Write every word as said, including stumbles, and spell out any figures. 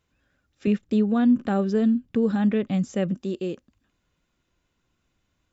fifty one thousand two hundred and seventy eight